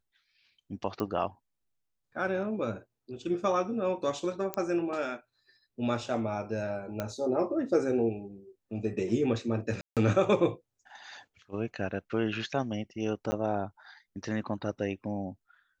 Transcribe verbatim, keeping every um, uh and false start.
em Portugal. Caramba, não tinha me falado não. Tô achando que estava fazendo uma, uma chamada nacional, tô aí fazendo um, um D D I, uma chamada internacional. Foi, cara, foi justamente, eu tava entrando em contato aí com,